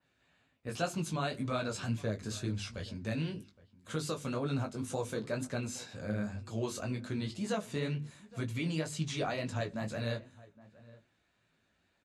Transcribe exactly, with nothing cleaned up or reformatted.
Jetzt lasst uns mal über das Handwerk des Films sprechen, denn Christopher Nolan hat im Vorfeld ganz, ganz äh, groß angekündigt, dieser Film wird weniger C G I enthalten als eine